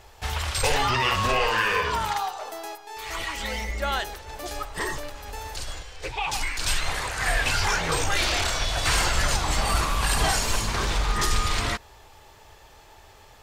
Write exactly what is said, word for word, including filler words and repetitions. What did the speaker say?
Ultimate Warrior! Easily done!